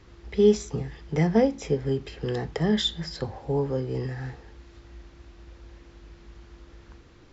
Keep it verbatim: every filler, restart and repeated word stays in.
Песня «Давайте выпьем, Наташа, сухого вина».